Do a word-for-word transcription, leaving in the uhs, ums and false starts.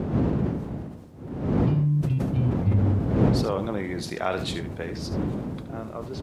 So I'm going to use the attitude bass, and I'll just